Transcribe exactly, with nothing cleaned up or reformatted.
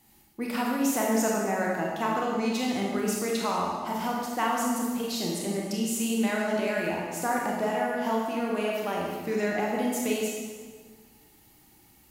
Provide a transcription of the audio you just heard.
Recovery Centers of America, Capital Region, and Bracebridge Hall have helped thousands of patients in the D C, Maryland area start a better, healthier way of life through their evidence-based